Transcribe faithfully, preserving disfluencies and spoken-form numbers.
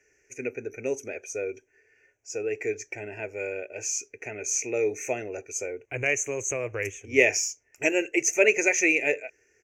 up in the penultimate episode, so they could kind of have a, a, a kind of slow final episode. A nice little celebration. Yes. And then it's funny because actually, I,